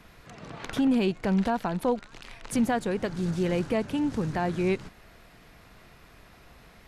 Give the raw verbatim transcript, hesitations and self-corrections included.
天氣更加反覆，尖沙咀突然而嚟嘅傾盆大雨。